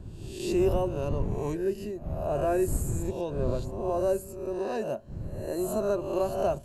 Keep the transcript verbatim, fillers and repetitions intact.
şey kalmıyor. Yani oyundaki adaletsizlik olmaya başladı. Bu adaletsizlikten dolayı da yani insanlar bıraktı artık.